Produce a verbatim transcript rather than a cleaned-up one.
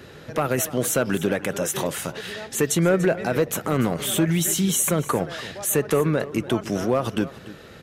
Pas responsable de la catastrophe. Cet immeuble avait un an, celui-ci cinq ans. Cet homme est au pouvoir depuis